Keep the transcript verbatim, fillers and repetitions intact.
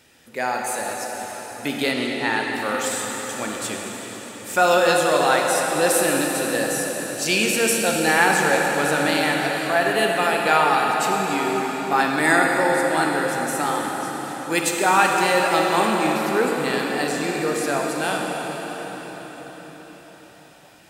God says, beginning at verse twenty-two. Fellow Israelites, listen to this. Jesus of Nazareth was a man accredited by God to you by miracles, wonders, and signs, which God did among you through him, as you yourselves know.